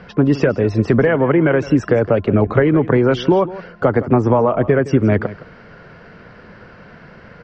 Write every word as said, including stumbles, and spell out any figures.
На десятое сентября во время российской атаки на Украину произошло, как это назвала оперативная